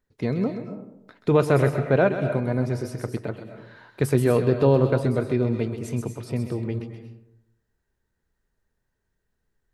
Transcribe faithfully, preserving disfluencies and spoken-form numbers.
¿Entiendo? Tú vas a recuperar y con ganancias ese capital. Qué sé yo, de todo lo que has invertido, un veinticinco por ciento, un veinte por ciento.